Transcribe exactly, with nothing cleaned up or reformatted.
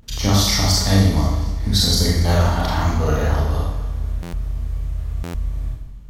Just trust anyone who says they've never had hamburger helper.